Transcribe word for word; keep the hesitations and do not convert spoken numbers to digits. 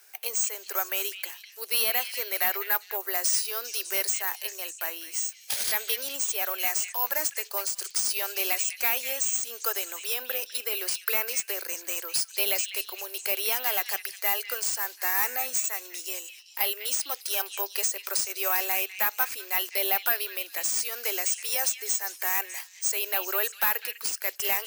en Centroamérica pudiera generar una población diversa en el país. También iniciaron las obras de construcción de las calles cinco de noviembre y de los planes de renderos, de las que comunicarían a la capital con Santa Ana y San Miguel, al mismo tiempo que se procedió a la etapa final de la pavimentación de las vías de Santa Ana. Se inauguró el Parque Cuscatlán